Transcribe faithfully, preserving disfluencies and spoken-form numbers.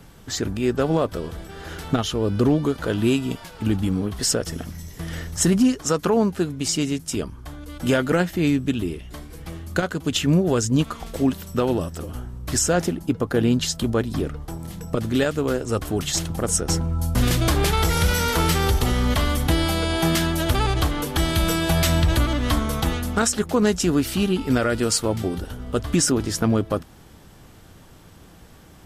Сергея Довлатова, нашего друга, коллеги и любимого писателя. Среди затронутых в беседе тем – география юбилея, как и почему возник культ Довлатова, писатель и поколенческий барьер, подглядывая за творческим процессом. Нас легко найти в эфире и на радио «Свобода». Подписывайтесь на мой подкаст.